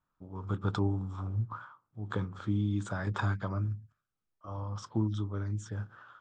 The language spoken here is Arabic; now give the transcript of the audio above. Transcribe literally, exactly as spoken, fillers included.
وبلباتوف و- وكان في ساعتها كمان اه سكولز وفالنسيا.